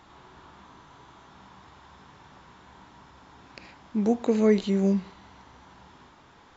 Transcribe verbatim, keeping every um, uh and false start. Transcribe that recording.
буква ю